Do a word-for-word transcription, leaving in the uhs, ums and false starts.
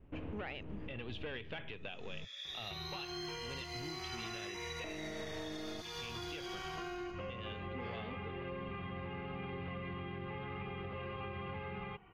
Right. And it was very effective that way. Uh, but when it moved to the United States, it became different. And while